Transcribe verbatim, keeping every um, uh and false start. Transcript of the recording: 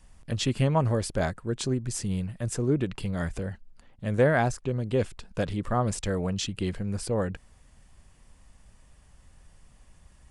And she came on horseback, richly beseen, and saluted King Arthur, and there asked him a gift that he promised her when she gave him the sword.